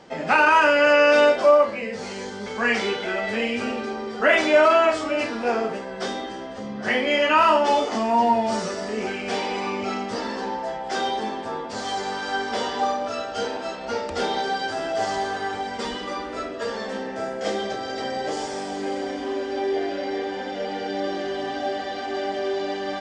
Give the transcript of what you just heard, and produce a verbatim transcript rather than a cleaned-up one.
and I forgive you. Bring it to me, bring your sweet loving, bring it on home to me.